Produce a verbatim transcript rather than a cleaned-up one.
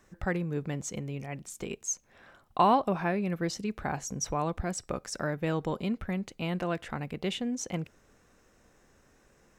party movements in the United States. All Ohio University Press and Swallow Press books are available in print and electronic editions and